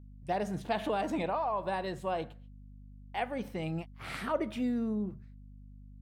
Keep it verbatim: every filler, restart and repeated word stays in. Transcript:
that isn't specializing at all. That is like everything. How did you